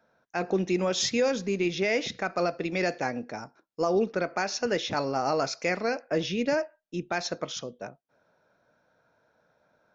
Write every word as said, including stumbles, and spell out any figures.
A continuació es dirigeix cap a la primera tanca, la ultrapassa deixant-la a l'esquerra, es gira i passa per sota.